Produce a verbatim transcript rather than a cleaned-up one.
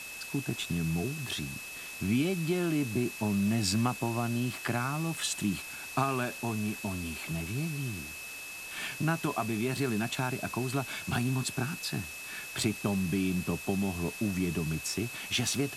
skutečně moudří, věděli by o nezmapovaných královstvích, ale oni o nich nevědí. Na to, aby věřili na čáry a kouzla, mají moc práce. Přitom by jim to pomohlo uvědomit si, že svět